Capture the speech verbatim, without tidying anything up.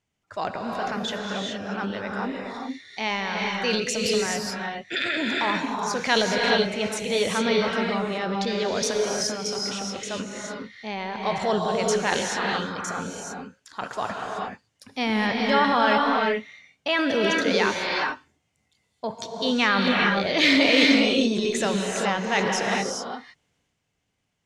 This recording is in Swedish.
kvar dem för att han köpte dem innan han blev vegan. Eh, det är liksom såna här, ja, så kallade kvalitetsgrejer. Han har ju varit vegan i över tio år, så det är sådana saker som liksom, eh, av hållbarhetsskäl som han liksom har kvar. Eh, jag har, har en ulltröja och inga andra grejer i liksom klädväg och så.